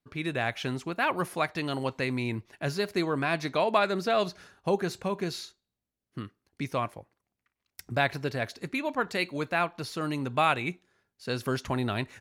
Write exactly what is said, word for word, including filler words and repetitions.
repeated actions without reflecting on what they mean, as if they were magic all by themselves. Hocus pocus. Hmm. Be thoughtful. Back to the text. If people partake without discerning the body, says verse twenty-nine,